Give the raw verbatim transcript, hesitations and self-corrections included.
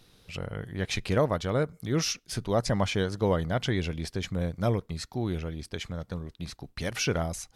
że jak się kierować, ale już sytuacja ma się zgoła inaczej, jeżeli jesteśmy na lotnisku, jeżeli jesteśmy na tym lotnisku pierwszy raz,